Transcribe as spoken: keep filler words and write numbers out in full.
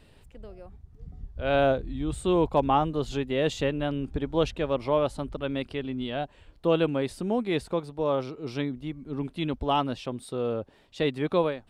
Daugiau. E, jūsų komandos žaidėjas šiandien pribloškė varžovės antrame kėlinyje tolimais smūgiais. Koks buvo žaidyb, rungtynių planas šioms, šiai dvikovai?